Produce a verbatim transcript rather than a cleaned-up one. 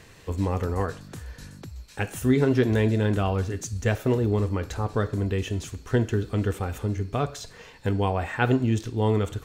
of modern art. At three hundred ninety-nine dollars, it's definitely one of my top recommendations for printers under five hundred bucks. And while I haven't used it long enough to